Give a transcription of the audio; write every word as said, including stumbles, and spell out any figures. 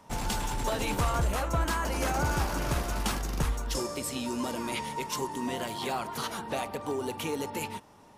परिवार है बना लिया। छोटी सी उम्र में एक छोटू मेरा यार था, बैट बॉल खेलते